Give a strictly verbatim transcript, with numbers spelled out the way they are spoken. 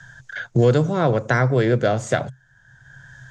我的话，我搭过一个比较小